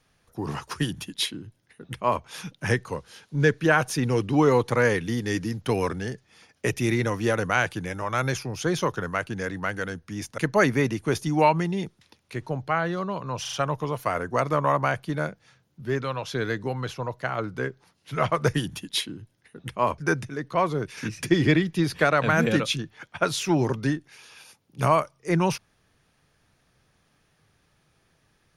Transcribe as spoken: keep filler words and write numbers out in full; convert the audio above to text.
curva quindici, no, ecco, ne piazzino due o tre lì nei dintorni e tirino via le macchine. Non ha nessun senso che le macchine rimangano in pista. Che poi vedi questi uomini che compaiono, non sanno cosa fare, guardano la macchina, vedono se le gomme sono calde, no, da indici. No, de- delle cose, sì, sì. Dei riti scaramantici assurdi, no, e non